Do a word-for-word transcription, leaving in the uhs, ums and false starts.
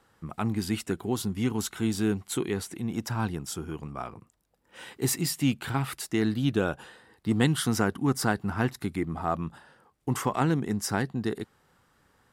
im Angesicht der großen Viruskrise zuerst in Italien zu hören waren. Es ist die Kraft der Lieder, die Menschen seit Urzeiten Halt gegeben haben und vor allem in Zeiten der